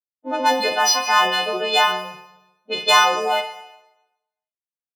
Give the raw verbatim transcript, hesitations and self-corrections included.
ไม่งั้นหยุดราชการเลยดูหรือยังหยุดยาวด้วย